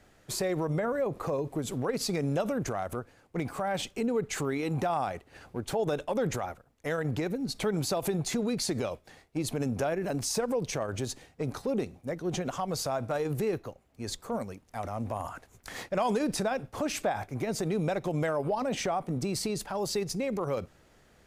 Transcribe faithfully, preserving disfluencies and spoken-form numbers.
Say Romario Koch was racing another driver when he crashed into a tree and died. We're told that other driver, Aaron Givens, turned himself in two weeks ago. He's been indicted on several charges, including negligent homicide by a vehicle. He is currently out on bond. And all new tonight, pushback against a new medical marijuana shop in D C's Palisades neighborhood.